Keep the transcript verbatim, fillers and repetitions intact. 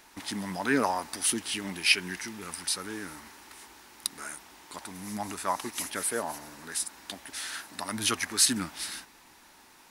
Qui m'ont demandé, alors pour ceux qui ont des chaînes YouTube, vous le savez, euh, bah, quand on nous demande de faire un truc, tant qu'à faire, on laisse, tant que, dans la mesure du possible,